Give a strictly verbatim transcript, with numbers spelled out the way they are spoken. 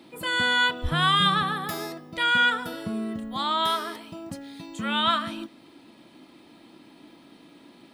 That path died wide, dry.